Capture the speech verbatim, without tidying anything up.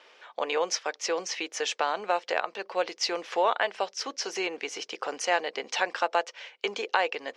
Unionsfraktionsvize Spahn warf der Ampelkoalition vor, einfach zuzusehen, wie sich die Konzerne den Tankrabatt in die eigene